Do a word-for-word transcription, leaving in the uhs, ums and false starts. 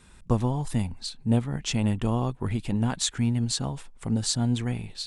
Above all things, never chain a dog where he cannot screen himself from the sun's rays.